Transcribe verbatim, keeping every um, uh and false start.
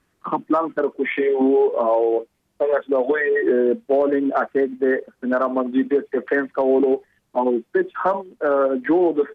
en plan de recoucher ou او بولینګ اټیک د سنرا منځي د ډیفنس کولو او پچ هم جوړ د